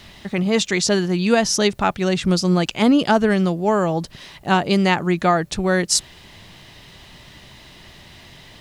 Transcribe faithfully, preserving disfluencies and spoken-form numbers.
American history said that the U S slave population was unlike any other in the world uh, in that regard, to where it's